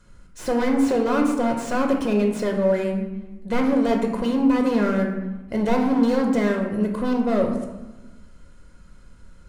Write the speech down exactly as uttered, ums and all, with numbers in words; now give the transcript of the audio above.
So when Sir Launcelot saw the king and Sir Gawain, then he led the queen by the arm, and then he kneeled down, and the queen both.